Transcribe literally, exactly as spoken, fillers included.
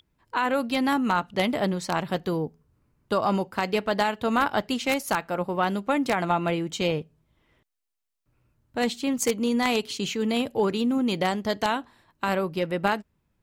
આરોગ્યના માપદંડ અનુસાર હતું. તો અમુક ખાદ્ય પદાર્થોમાં અતિશય સાકર હોવાનું પણ જાણવા મળ્યું છે. પશ્ચિમ સિડનીના એક શિશુને ઓરીનું નિદાન થતાં આરોગ્ય વિભાગ